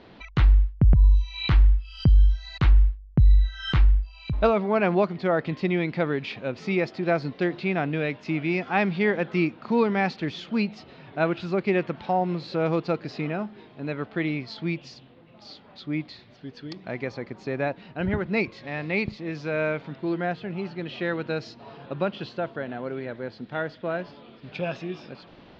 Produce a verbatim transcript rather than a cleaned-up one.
Hello everyone, and welcome to our continuing coverage of C E S two thousand thirteen on Newegg T V. I'm here at the Cooler Master Suites, uh, which is located at the Palms uh, Hotel Casino, and they have a pretty sweet, sweet, sweet, sweet. I guess I could say that. And I'm here with Nate, and Nate is uh, from Cooler Master, and he's going to share with us a bunch of stuff right now. What do we have? We have some power supplies, some chassis. That's